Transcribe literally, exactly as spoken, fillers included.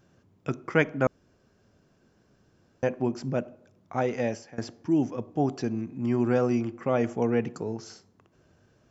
A crackdown on networks by I S has proved a potent new rallying cry for radicals.